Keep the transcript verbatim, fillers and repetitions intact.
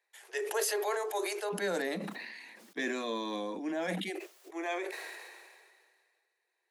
Después se pone un poquito peor, ¿eh? Pero una vez que... Una vez...